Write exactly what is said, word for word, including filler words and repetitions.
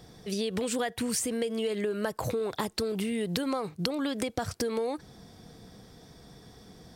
Bonjour à tous. Emmanuel Macron attendu demain dans le département.